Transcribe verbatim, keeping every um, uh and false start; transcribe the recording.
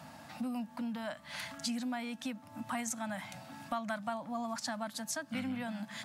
Бүгінгі күнді жиырма эки пайыз ғана балдар балабақшаға барып жатса, бір миллион